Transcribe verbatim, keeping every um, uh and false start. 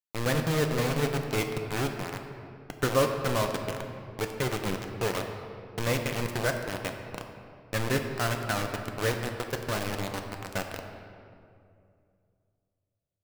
And when he had made his escape to Jerusalem, he provoked the multitude, which hated him before, to make an insurrection against him, and this on account of the greatness of the calamity which was expected.